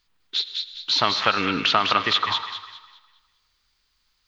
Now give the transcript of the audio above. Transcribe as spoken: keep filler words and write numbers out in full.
San, Fern- San Francisco.